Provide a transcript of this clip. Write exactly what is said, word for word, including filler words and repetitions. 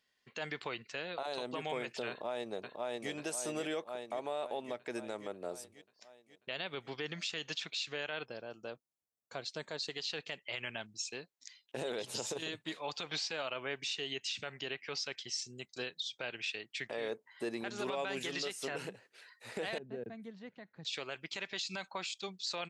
Bir pointe, aynen, toplam on metre. Aynen, aynen. Günde aynen, sınır yok aynen, ama aynen, on dakika aynen, dinlenmen aynen, lazım. Aynen. Yani abi bu benim şeyde çok işime yarardı herhalde. Karşıdan karşıya geçerken en önemlisi. Evet. İkincisi, bir otobüse, arabaya bir şeye yetişmem gerekiyorsa kesinlikle süper bir şey. Çünkü evet, her zaman ben gelecekken evet, ben gelecekken kaçıyorlar. Bir kere peşinden koştum, sonra